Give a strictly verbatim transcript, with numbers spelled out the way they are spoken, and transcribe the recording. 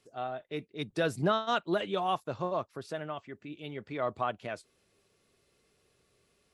uh, it it does not let you off the hook for sending off your P in your P R podcast